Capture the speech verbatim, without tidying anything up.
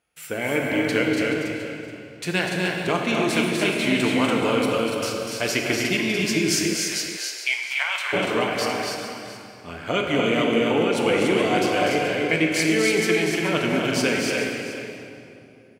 Fan detected. Today, Doctor Yusuf takes you to one of those moments as he continues his encounter with Christ. I hope you'll be able to pause where you are today and experience an encounter with the Savior.